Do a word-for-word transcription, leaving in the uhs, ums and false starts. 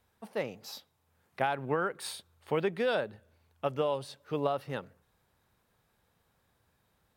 things. God works for the good of those who love him.